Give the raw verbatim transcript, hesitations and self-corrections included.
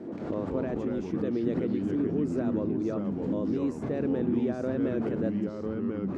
A karácsonyi sütemények egyik fő hozzávalója, a méz termelőjára emelkedett.